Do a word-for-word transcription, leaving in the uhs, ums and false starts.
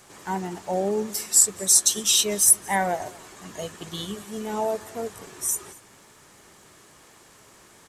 I'm an old, superstitious Arab, and I believe in our progress.